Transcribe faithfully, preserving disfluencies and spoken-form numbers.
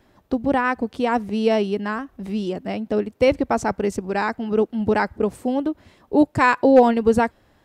do buraco que havia aí na via, né? Então, ele teve que passar por esse buraco, um buraco profundo. O, ca o ônibus